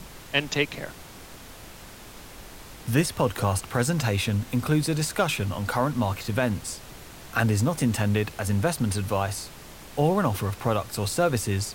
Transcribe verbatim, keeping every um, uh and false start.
and take care. This podcast presentation includes a discussion on current market events and is not intended as investment advice or an offer of products or services